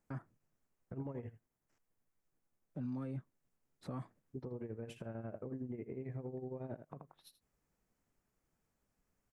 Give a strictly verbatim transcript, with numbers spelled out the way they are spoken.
آه، المية. المية. صح. دور يا باشا، قول لي ايه هو أقصى